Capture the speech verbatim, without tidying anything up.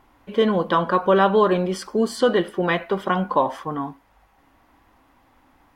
Ritenuta un capolavoro indiscusso del fumetto francofono.